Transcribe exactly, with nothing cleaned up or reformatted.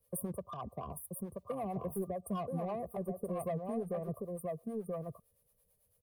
listen to podcasts. Listen to podcasts. And if you'd like to help more educators like you, educators like you, join a